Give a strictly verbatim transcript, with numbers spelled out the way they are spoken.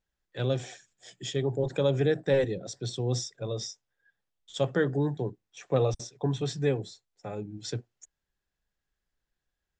ela f- chega um ponto que ela vira etérea. As pessoas, elas só perguntam, tipo, elas, como se fosse Deus, sabe? Você